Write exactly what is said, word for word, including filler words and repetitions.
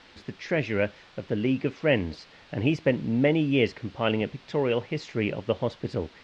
the treasurer of the League of Friends, and he spent many years compiling a pictorial history of the hospital.